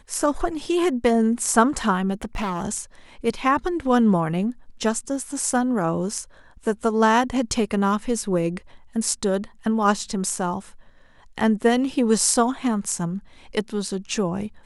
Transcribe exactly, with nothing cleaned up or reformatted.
So when he had been some time at the palace, it happened one morning, just as the sun rose, that the lad had taken off his wig and stood and washed himself, and then he was so handsome it was a joy